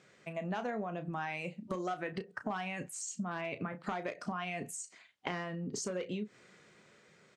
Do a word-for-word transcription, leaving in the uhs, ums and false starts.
Another one of my beloved clients, my, my private clients, and so that you